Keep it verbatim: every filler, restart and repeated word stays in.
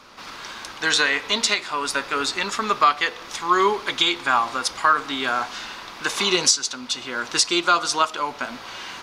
There's an intake hose that goes in from the bucket through a gate valve that's part of the, uh, the feed-in system to here. This gate valve is left open.